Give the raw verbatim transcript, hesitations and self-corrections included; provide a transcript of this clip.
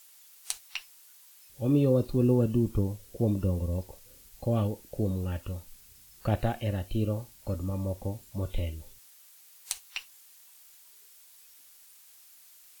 Omiyowa thuolo waduto kuom dongruok koa kuom ng'ato kata e ratiro kod mamoko motelo.